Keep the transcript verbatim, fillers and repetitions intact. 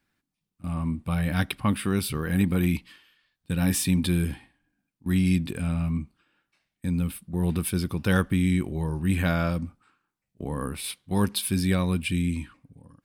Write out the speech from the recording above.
um, by acupuncturists or anybody that I seem to read um, in the world of physical therapy or rehab or sports physiology or